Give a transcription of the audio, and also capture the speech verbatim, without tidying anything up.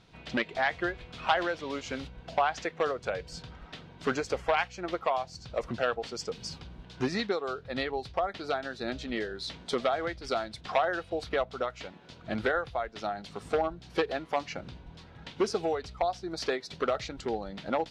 to make accurate, high-resolution plastic prototypes for just a fraction of the cost of comparable systems. The Z-Builder enables product designers and engineers to evaluate designs prior to full-scale production and verify designs for form, fit, and function. This avoids costly mistakes to production tooling and